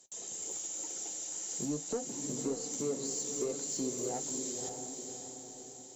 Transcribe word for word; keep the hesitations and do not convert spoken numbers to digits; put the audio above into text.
ютуб бесперспективняк.